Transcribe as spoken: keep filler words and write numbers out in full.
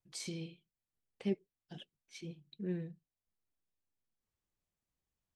그치. 대구가 좋지. 응.